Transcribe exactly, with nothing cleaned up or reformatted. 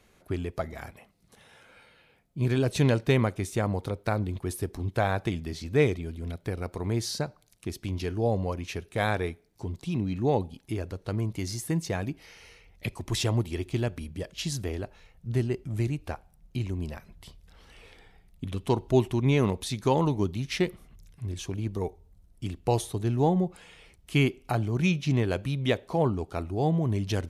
quelle pagane. In relazione al tema che stiamo trattando in queste puntate, il desiderio di una terra promessa, che spinge l'uomo a ricercare continui luoghi e adattamenti esistenziali, ecco, possiamo dire che la Bibbia ci svela delle verità illuminanti. Il dottor Paul Tournier, uno psicologo, dice nel suo libro Il posto dell'uomo che all'origine la Bibbia colloca l'uomo nel giardino